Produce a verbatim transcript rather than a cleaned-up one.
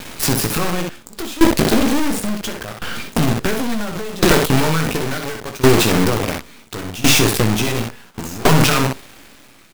cyfrowej, to świetnie, to nie nic nie czeka. I pewnie nadejdzie taki moment, kiedy nagle poczujecie, dobra, to dziś jest ten dzień, włączam